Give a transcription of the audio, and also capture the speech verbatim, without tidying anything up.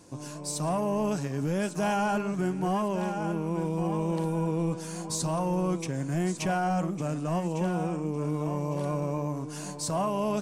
صاحب قلب ما ساکن کربلا، صاحب